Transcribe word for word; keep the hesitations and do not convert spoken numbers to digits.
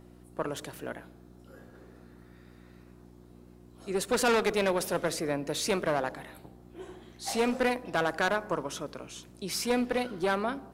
por los que aflora. Y después algo que tiene vuestro presidente, siempre da la cara. Siempre da la cara por vosotros y siempre llama